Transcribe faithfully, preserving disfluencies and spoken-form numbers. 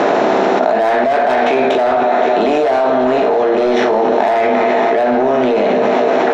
Nanda Country Club, Lee Ah Mui Old Age Home and Rangoon Lane.